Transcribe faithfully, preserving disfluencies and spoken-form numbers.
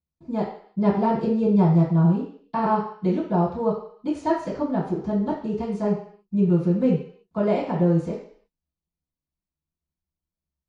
Nhận, Nạp Lan yên nhiên nhàn nhạt nói, a à, đến lúc đó thua, đích xác sẽ không làm phụ thân mất đi thanh danh, nhưng đối với mình, có lẽ cả đời sẽ